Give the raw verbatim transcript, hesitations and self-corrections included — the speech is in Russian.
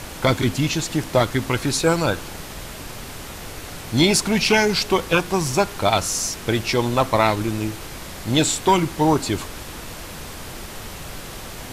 как этических, так и профессиональных. Не исключаю, что это заказ, причем направленный не столь против